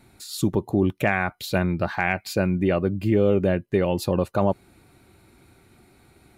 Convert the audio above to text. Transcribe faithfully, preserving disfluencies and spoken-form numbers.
super cool caps and the hats and the other gear that they all sort of come up